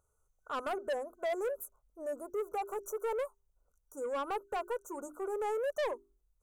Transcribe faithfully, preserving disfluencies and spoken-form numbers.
আমার bank balance negative দেখাচ্ছে কেন? কেউ আমার টাকা চুরি করে নেয়নি তো?